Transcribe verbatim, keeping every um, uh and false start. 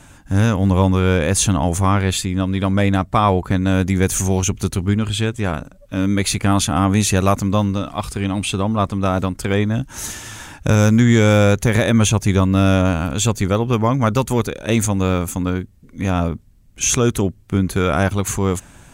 Uh, onder andere Edson Alvarez, die nam die dan mee naar P A O K en uh, die werd vervolgens op de tribune gezet. Ja, een Mexicaanse aanwinst. Ja, laat hem dan achter in Amsterdam, laat hem daar dan trainen. Uh, nu uh, tegen Emmen zat hij dan uh, zat hij wel op de bank. Maar dat wordt een van de, van de ja, sleutelpunten eigenlijk voor,